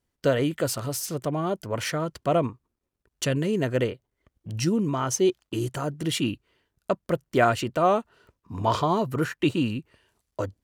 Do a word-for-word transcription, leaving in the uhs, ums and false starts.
उत्तरैकसहस्रतमात् वर्षात् परं चेन्नैनगरे जून् मासे एतादृशी अप्रत्याशिता महावृष्टिः